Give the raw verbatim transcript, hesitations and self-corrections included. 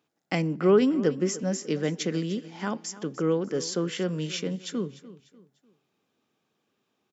And growing the business eventually helps to grow the social mission too.